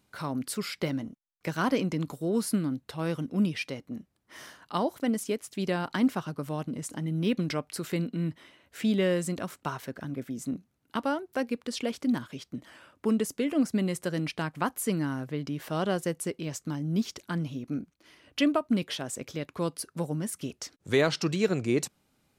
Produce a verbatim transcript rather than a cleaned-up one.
kaum zu stemmen. Gerade in den großen und teuren Unistädten. Auch wenn es jetzt wieder einfacher geworden ist, einen Nebenjob zu finden. Viele sind auf BAföG angewiesen. Aber da gibt es schlechte Nachrichten. Bundesbildungsministerin Stark-Watzinger will die Fördersätze erstmal nicht anheben. Jim Bob Nikschas erklärt kurz, worum es geht. Wer studieren geht,